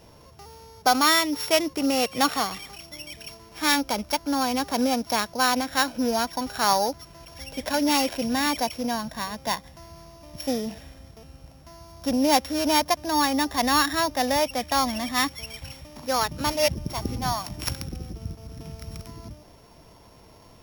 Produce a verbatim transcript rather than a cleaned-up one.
ประมาณเซนติเมตรเนาะค่ะห่างกันจักหน่อยเนาะค่ะเนื่องจากว่านะคะหัวของเขาที่เขาใหญ่ขึ้นมาจากพี่น้องค่ะกะสีกินเนื้อที่เนี่ยจักหน่อยเนาะค่ะเนาะเฮากันเลยจะต้องนะคะหยอดเมล็ดจากพี่น้อง